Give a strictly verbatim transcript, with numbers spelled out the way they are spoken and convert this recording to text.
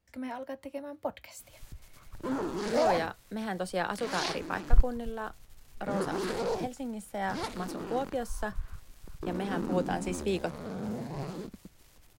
me alkaa tekemään podcastia. Joo, ja mehän tosiaan asutaan eri paikkakunnilla. Roosa asuu Helsingissä ja mä asun Kuopiossa. Ja mehän puhutaan siis viikot...